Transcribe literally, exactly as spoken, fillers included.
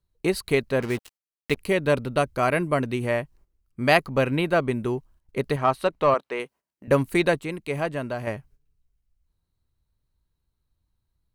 ਇਸ ਖੇਤਰ ਵਿੱਚ ਤਿੱਖੇ ਦਰਦ ਦਾ ਕਾਰਨ ਬਣਦੀ ਹੈ, ਮੈਕਬਰਨੀ ਦਾ ਬਿੰਦੂ, ਇਤਿਹਾਸਕ ਤੌਰ 'ਤੇ ਡੰਫੀ ਦਾ ਚਿੰਨ੍ਹ ਕਿਹਾ ਜਾਂਦਾ ਹੈ।